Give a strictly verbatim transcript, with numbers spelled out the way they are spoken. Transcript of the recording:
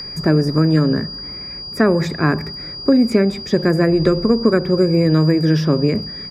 zostały zwolnione. Całość akt policjanci przekazali do prokuratury rejonowej w Rzeszowie,